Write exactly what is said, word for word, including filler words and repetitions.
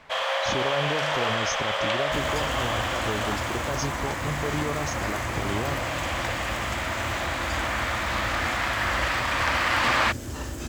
Su rango cronoestratigráfico abarca desde el Cretácico inferior hasta la actualidad.